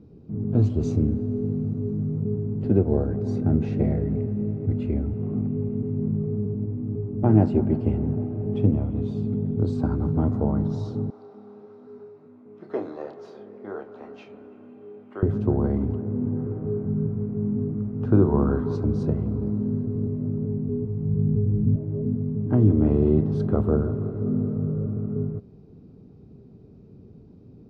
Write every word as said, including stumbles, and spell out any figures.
Just listen to the words I'm sharing with you. And as you begin to notice the sound of my voice, you can let your attention drift away to the words I'm saying. And you may discover